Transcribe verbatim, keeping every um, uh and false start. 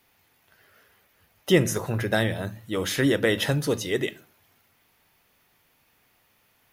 电子控制单元有时也被称作节点。